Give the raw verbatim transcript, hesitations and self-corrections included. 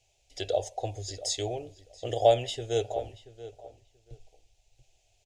Auf Komposition und räumliche Wirkung.